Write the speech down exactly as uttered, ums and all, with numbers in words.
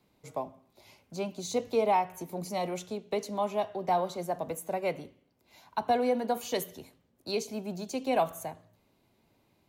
służbą. Dzięki szybkiej reakcji funkcjonariuszki być może udało się zapobiec tragedii. Apelujemy do wszystkich. Jeśli widzicie kierowcę,